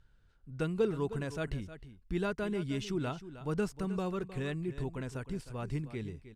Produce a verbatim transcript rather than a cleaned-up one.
दंगल रोखण्यासाठी पिलाताने येशूला वधस्तंभावर खिळयांनी ठोकण्यासाठी स्वाधीन केले.